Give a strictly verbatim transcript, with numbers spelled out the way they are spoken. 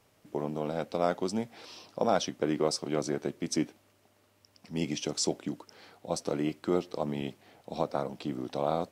porondon lehet találkozni. A másik pedig az, hogy azért egy picit mégiscsak szokjuk azt a légkört, ami a határon kívül található.